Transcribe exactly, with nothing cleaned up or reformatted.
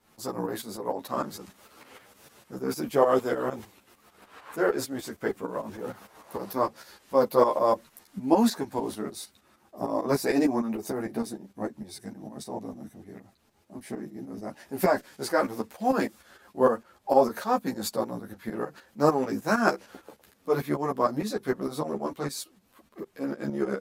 generations at all times. And there's a jar there, and there is music paper around here. But uh, but uh, uh, most composers, uh, let's say anyone under thirty, doesn't write music anymore. It's all done on a computer. I'm sure you know that. In fact, it's gotten to the point where all the copying is done on the computer. Not only that, but if you want to buy music paper, there's only one place in, in,